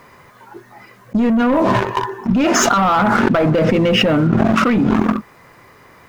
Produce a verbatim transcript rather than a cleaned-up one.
You know, gifts are, by definition, free.